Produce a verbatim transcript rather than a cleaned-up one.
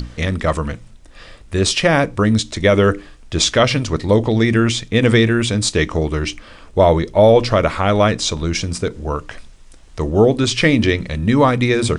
and government. This chat brings together discussions with local leaders, innovators, and stakeholders while we all try to highlight solutions that work. The world is changing and new ideas are